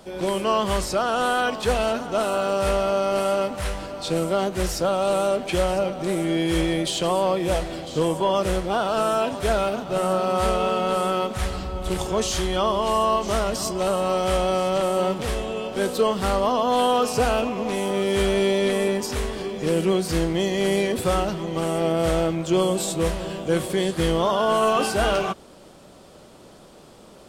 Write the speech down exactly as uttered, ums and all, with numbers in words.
گناه سر کردم، چقدر صبر کردی، شاید دوباره برگردم. تو خوشیام اصلا به تو حواسم نیست، یه روزی میفهمم جز تو رفیقی واسم.